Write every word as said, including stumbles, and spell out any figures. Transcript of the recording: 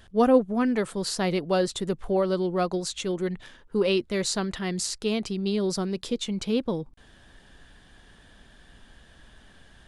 What a wonderful sight it was to the poor little Ruggles children, who ate their sometimes scanty meals on the kitchen table.